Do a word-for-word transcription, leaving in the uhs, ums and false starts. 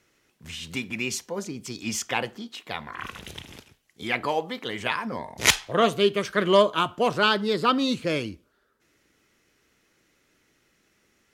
Vždy k dispozici i s kartičkama. Jako obvykle, že ano? Rozdej to škrdlo a pořádně zamíchej.